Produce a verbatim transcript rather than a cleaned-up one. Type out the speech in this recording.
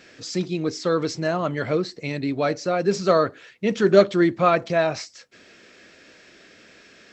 Syncing with ServiceNow. I'm your host, Andy Whiteside. This is our introductory podcast